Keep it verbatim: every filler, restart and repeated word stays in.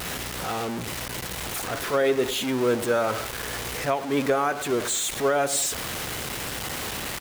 Um, I pray that you would uh, help me, God, to express